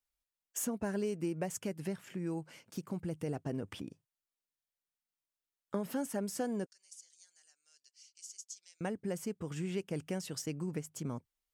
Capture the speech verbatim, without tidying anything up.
Sans parler des baskets vert fluo qui complétaient la panoplie. Enfin, Samson ne connaissait rien à la mode et s'estimait mal placé pour juger quelqu'un sur ses goûts vestimentaires.